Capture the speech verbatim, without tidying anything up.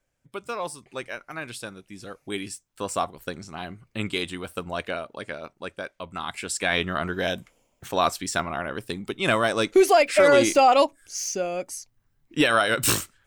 but that also like, and I understand that these are weighty philosophical things, and I'm engaging with them like a like a like that obnoxious guy in your undergrad philosophy seminar and everything. But you know, right? Like who's like surely... Aristotle sucks. Yeah, right.